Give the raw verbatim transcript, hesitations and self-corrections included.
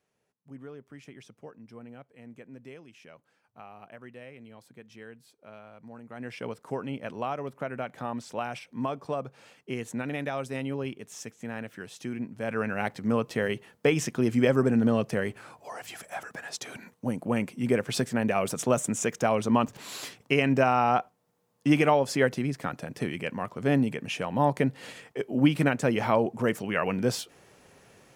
We'd really appreciate your support in joining up and getting the daily show uh, every day. And you also get Jared's uh, Morning Grinder show with Courtney at louderwithcrowder.com slash mug club. It's ninety-nine dollars annually. It's sixty-nine dollars if you're a student, veteran, or active military. Basically, if you've ever been in the military or if you've ever been a student, wink, wink, you get it for sixty-nine dollars. That's less than six dollars a month. And uh, you get all of C R T V's content, too. You get Mark Levin, you get Michelle Malkin. We cannot tell you how grateful we are when this